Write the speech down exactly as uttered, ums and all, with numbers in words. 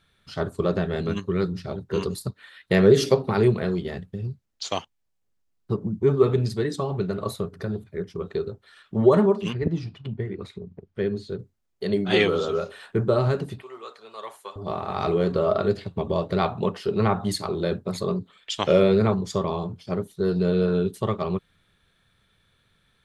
مش عارف ولاد عمامك، مم. ولاد مش عارف كده مم. بس. يعني ماليش حكم عليهم قوي يعني، فاهم. صح. بيبقى بالنسبه لي صعب ان انا اصلا اتكلم في حاجات شبه كده، وانا برضو مم. الحاجات دي مش بتيجي في بالي اصلا، فاهم ازاي. يعني ايوه بيبقى, بالظبط. بيبقى, بيبقى هدفي طول الوقت ان انا ارفه على الواد، نضحك مع بعض، نلعب ماتش، نلعب بيس على اللاب مثلا، صح. آه نلعب مصارعه، مش عارف، ن- نتفرج على